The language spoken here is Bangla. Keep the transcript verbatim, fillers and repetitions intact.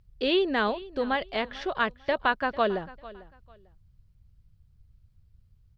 এই নাও তোমার একশো আটটা পাকা কলা।